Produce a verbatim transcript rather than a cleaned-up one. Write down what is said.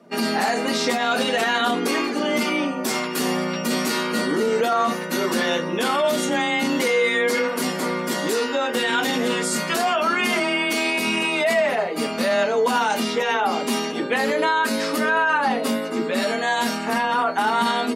as they shouted out with glee, Rudolph the red-nosed reindeer, you'll go down in history. Yeah, you better watch out, you better not cry, you better not pout. I'm